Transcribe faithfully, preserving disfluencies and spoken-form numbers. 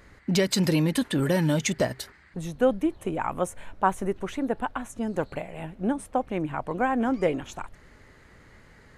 Gjatë qëndrimit të tyre në qytet. Çdo ditë të javës, pas një ditë pushim dhe pa asnjë ndërprerje. Non stop jemi hapur nga nëntë deri në shtatë.